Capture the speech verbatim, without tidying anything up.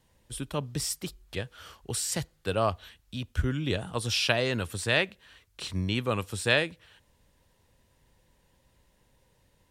Hvis du tar bestikket og setter det i pulje, altså skeiene for seg, knivene for seg,